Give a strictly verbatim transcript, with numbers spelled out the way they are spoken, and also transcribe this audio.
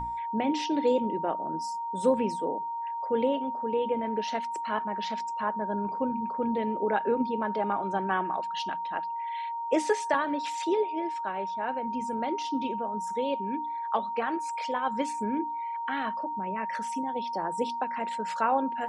Menschen reden über uns, sowieso. Kollegen, Kolleginnen, Geschäftspartner, Geschäftspartnerinnen, Kunden, Kundinnen oder irgendjemand, der mal unseren Namen aufgeschnappt hat. Ist es da nicht viel hilfreicher, wenn diese Menschen, die über uns reden, auch ganz klar wissen, ah, guck mal, ja, Christina Richter, Sichtbarkeit für Frauen,